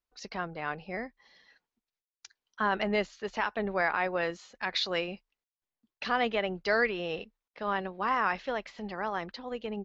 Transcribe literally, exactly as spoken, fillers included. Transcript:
to come down here. Um, and this, this happened where I was actually kind of getting dirty, going, wow, I feel like Cinderella. I'm totally getting